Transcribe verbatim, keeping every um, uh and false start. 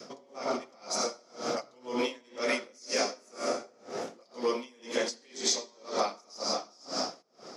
di pasta, la colonnina di Barilla si alza, la colonnina di Caespeso solda la pasta si abbassa.